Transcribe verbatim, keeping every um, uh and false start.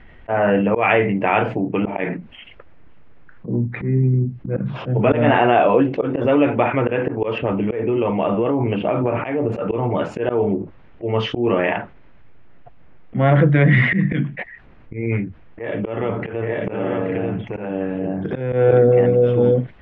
آه، اللي هو عادي انت عارفه وكل حاجه. اوكي، لا خد بالك، استنى. انا انا قلت قلت ازولك باحمد راتب واشرف عبد الباقي، دول اللي هم ادوارهم مش اكبر حاجه، بس ادوارهم مؤثره و... ومشهوره يعني. ما انا خدت بالي. امم جرب كده، جرب كده ت- يعني شوف. آه،